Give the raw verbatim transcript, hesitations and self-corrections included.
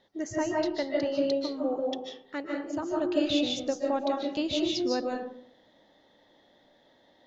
The site contained a moat, and in some locations the fortifications were